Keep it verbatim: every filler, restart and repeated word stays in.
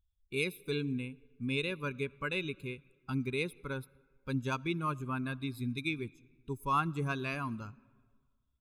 ਇਸ ਫਿਲਮ ਨੇ ਮੇਰੇ ਵਰਗੇ ਪੜ੍ਹੇ ਲਿਖੇ ਅੰਗਰੇਜ਼ ਪ੍ਰਸਤ ਪੰਜਾਬੀ ਨੌਜਵਾਨਾਂ ਦੀ ਜ਼ਿੰਦਗੀ ਵਿੱਚ ਤੂਫਾਨ ਜਿਹਾ ਲੈ ਆਉਂਦਾ।